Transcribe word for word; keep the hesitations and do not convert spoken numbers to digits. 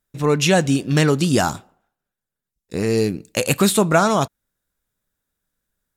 tipologia di melodia. Eh, e, e questo brano ha